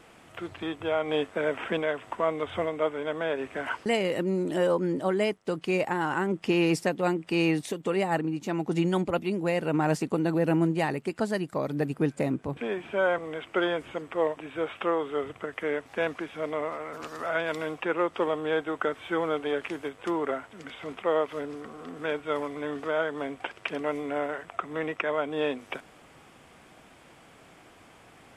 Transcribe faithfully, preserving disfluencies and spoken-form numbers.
tutti gli anni eh, fino a quando sono andato in America. Lei um, ho letto che ha anche è stato anche sotto le armi, diciamo così, non proprio in guerra, ma alla seconda guerra mondiale. Che cosa ricorda di quel tempo? Sì, è un'esperienza un po' disastrosa, perché i tempi sono, hanno interrotto la mia educazione di architettura. Mi sono trovato in mezzo a un environment che non uh, comunicava niente.